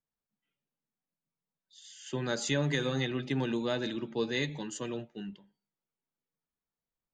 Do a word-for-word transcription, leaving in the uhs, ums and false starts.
Su nación quedó en el último lugar del grupo D con solo un punto.